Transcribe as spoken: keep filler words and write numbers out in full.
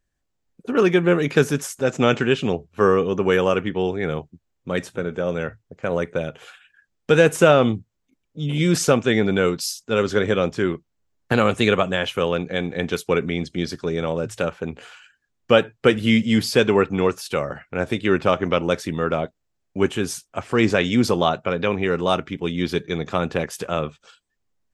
It's a really good memory because it's that's non-traditional for the way a lot of people, you know, might spend it down there. I kind of like that. But that's um you used something in the notes that I was going to hit on too. I know I'm thinking about Nashville and and and just what it means musically and all that stuff. And but but you you said the word North Star, and I think you were talking about Lexi Murdoch, which is a phrase I use a lot, but I don't hear a lot of people use it in the context of